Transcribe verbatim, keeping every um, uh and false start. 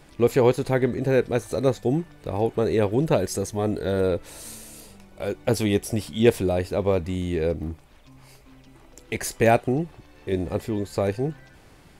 Läuft ja heutzutage im Internet meistens andersrum. Da haut man eher runter, als dass man, äh, also jetzt nicht ihr vielleicht, aber die ähm, Experten, in Anführungszeichen,